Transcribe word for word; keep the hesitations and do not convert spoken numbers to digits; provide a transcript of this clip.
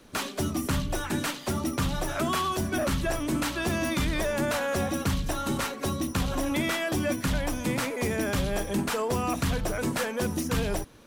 انت واحد عند نفسك.